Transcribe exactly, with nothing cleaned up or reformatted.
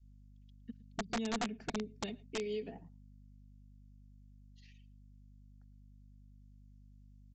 Soñar con esta actividad.